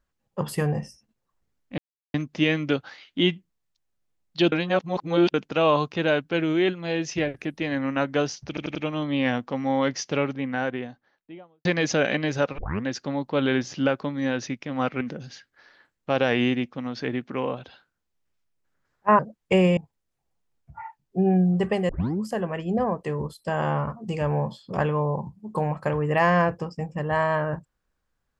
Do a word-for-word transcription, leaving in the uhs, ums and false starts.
opciones. Entiendo. Y yo tenía como muy buen trabajo que era de Perú y él me decía que tienen una gastronomía como extraordinaria. Digamos, en esa, en esa región es como cuál es la comida así que más rentas para ir y conocer y probar. Ah, eh, mm, depende, ¿te gusta lo marino o te gusta, digamos, algo con más carbohidratos, ensaladas?